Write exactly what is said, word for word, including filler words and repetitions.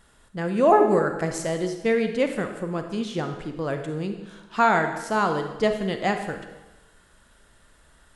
Now your work, I said, is very different from what these young people are doing. Hard, solid, definite effort.